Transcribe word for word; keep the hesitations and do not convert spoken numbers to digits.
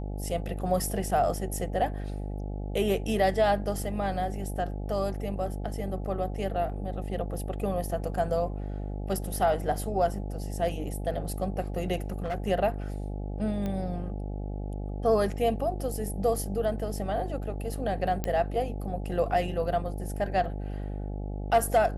siempre como estresados, etcétera. E ir allá dos semanas y estar todo el tiempo haciendo polvo a tierra, me refiero pues porque uno está tocando, pues tú sabes, las uvas, entonces ahí tenemos contacto directo con la tierra mmm, todo el tiempo, entonces dos, durante dos semanas yo creo que es una gran terapia y como que lo, ahí logramos descargar hasta